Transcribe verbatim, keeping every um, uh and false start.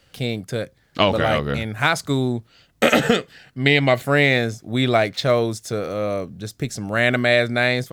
King Tut. Okay, but like okay. in high school, me and my friends, we like chose to uh, just pick some random ass names